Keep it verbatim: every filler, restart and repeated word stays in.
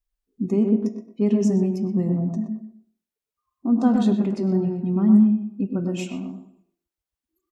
Дэвид первый заметил Вейланда. Он также обратил на них внимание и подошел.